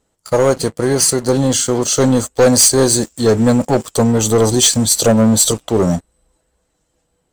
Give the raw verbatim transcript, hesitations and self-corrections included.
Хорватия приветствует дальнейшее улучшение в плане связи и обмена опытом между различными странами и структурами.